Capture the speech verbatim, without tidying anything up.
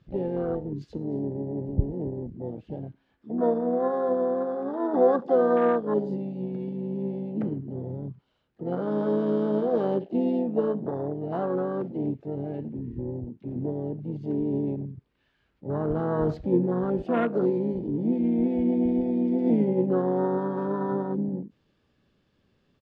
Boşa moto razino relativement vers le déclin du jour qui me disait voilà ce qui me chagrine.